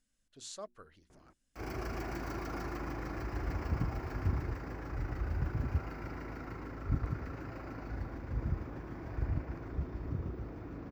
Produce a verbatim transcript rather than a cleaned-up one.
To supper, he thought.